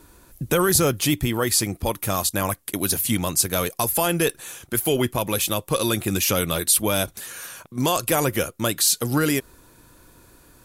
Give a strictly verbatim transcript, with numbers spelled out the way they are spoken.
There is a G P Racing podcast now, it was a few months ago. I'll find it before we publish, and I'll put a link in the show notes, where Mark Gallagher makes a really